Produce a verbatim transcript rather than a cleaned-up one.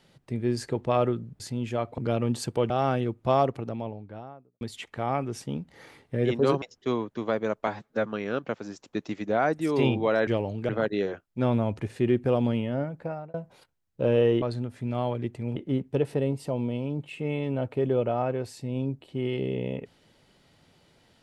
Tem vezes que eu paro, assim, já com o lugar onde você pode... Ah, eu paro para dar uma alongada, uma esticada, assim. E, aí e depois normalmente eu... tu, tu vai pela parte da manhã para fazer esse tipo de atividade? Sim, ou o horário de alongar. Varia? Não, não, eu prefiro ir pela manhã, cara. É, quase no final ali tem um... E preferencialmente naquele horário, assim, que...